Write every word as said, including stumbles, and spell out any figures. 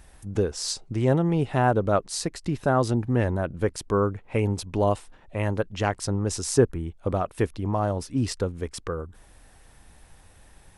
This, the enemy had about sixty thousand men at Vicksburg, Haynes Bluff, and at Jackson, Mississippi, about fifty miles east of Vicksburg.